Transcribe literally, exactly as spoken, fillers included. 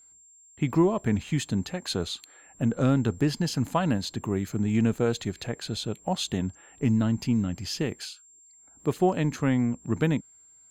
He grew up in Houston, Texas, and earned a business and finance degree from the University of Texas at Austin in nineteen ninety-six. Before entering rabbinic,